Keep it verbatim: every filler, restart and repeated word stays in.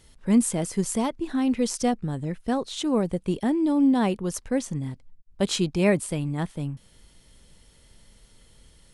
Princess, who sat behind her stepmother, felt sure that the unknown knight was Percinet, but she dared say nothing.